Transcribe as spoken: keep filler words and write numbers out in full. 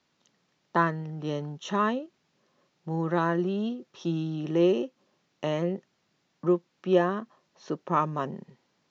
Tan Lian Chye Murali Pillai and Rubiah Suparman